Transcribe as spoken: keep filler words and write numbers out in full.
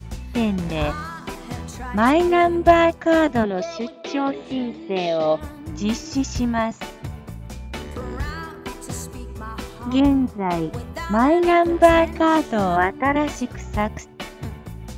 店でマイナンバーカードの出張申請を実施します。現在、マイナンバーカードを新しく作成